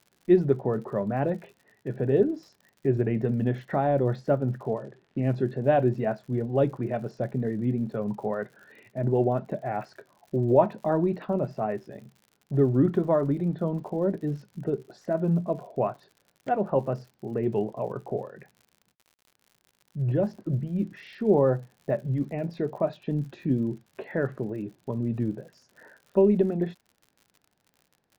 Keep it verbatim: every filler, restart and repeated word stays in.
Is the chord chromatic? If it is, is it a diminished triad or seventh chord? The answer to that is yes, we likely have a secondary leading tone chord, and we'll want to ask, what are we tonicizing? The root of our leading tone chord is the seven of what? That'll help us label our chord. Just be sure that you answer question two carefully when we do this. Fully diminished